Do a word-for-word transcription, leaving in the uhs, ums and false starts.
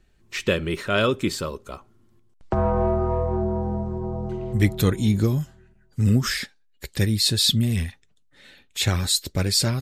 Čte Michael Kyselka. Viktor Hugo, Muž, který se směje. Část padesát